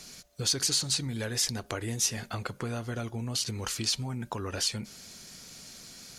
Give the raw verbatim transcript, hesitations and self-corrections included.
Los sexos son similares en apariencia, aunque puede haber algunos dimorfismo en coloración.